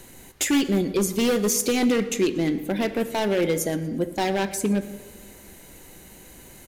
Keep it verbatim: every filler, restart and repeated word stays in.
Treatment is via the standard treatment for hypothyroidism with thyroxine